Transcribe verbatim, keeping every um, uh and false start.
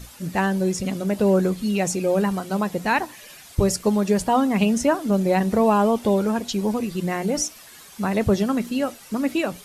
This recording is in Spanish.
inventando, diseñando metodologías y luego las mando a maquetar, pues como yo he estado en agencia donde han robado todos los archivos originales, ¿vale? Pues yo no me fío, no me fío.